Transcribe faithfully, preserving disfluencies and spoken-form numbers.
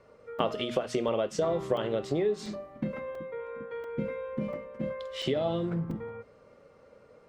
After E flat C minor by itself, right hand continues. Here.